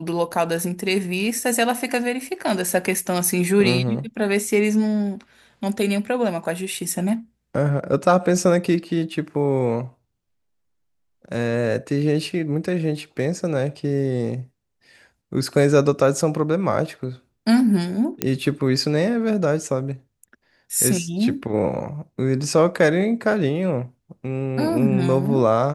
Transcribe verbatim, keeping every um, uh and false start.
do local das entrevistas, e ela fica verificando essa questão assim jurídica Uhum. para ver se eles não, não têm nenhum problema com a justiça, né? Aham. Eu tava pensando aqui que, tipo, é, tem gente, muita gente pensa, né, que os cães adotados são problemáticos. Uhum, E, tipo, isso nem é verdade, sabe? Eles, sim. tipo, eles só querem carinho, um, um novo Uhum, lar.